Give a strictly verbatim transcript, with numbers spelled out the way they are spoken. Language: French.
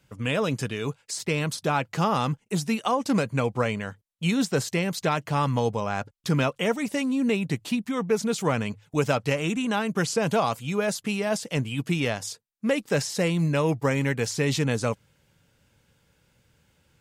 Mailing to do, Stamps dot com is the ultimate no-brainer. Use the Stamps dot com mobile app to mail everything you need to keep your business running with up to eighty-nine percent off U S P S and U P S. Make the same no-brainer decision as a